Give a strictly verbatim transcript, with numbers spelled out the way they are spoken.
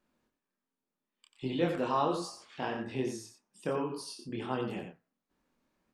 He left the house and his thoughts behind him.